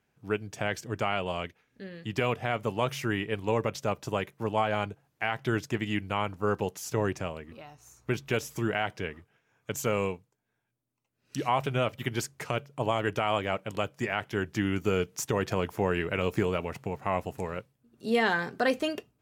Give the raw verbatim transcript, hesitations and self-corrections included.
written text or dialogue. Mm. You don't have the luxury in lower budget stuff to like rely on actors giving you nonverbal storytelling. Yes. Which just through acting. And so you, often enough, you can just cut a lot of your dialogue out and let the actor do the storytelling for you, and it'll feel that much more powerful for it. Yeah, but I think